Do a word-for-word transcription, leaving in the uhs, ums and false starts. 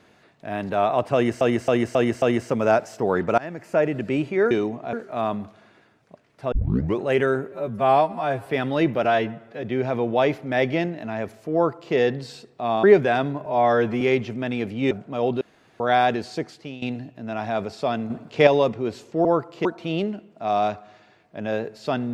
And uh, I'll tell you, tell you, tell you, tell you, tell you some of that story. But I am excited to be here. Um, I'll tell you a little bit later about my family, but I, I do have a wife, Megan, and I have four kids. Uh, three of them are the age of many of you. My oldest, Brad, is sixteen, and then I have a son, Caleb, who is fourteen, uh, and a son,